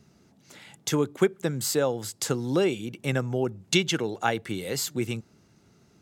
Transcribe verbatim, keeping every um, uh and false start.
to equip themselves to lead in a more digital A P S with